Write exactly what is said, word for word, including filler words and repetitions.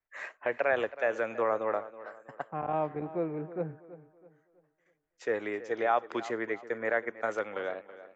हट रहा है लगता है जंग थोड़ा थोड़ा। हाँ बिल्कुल बिल्कुल। चलिए चलिए आप पूछे भी, देखते मेरा कितना जंग लगा है।